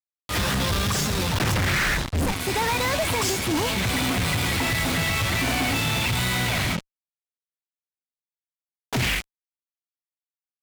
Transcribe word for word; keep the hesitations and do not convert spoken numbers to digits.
すがはロールさんですね。